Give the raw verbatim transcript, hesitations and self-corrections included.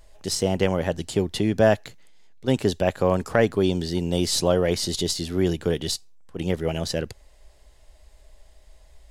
to Sandown where he had the kill two back. Blinkers back on. Craig Williams in these slow races just is really good at just putting everyone else out of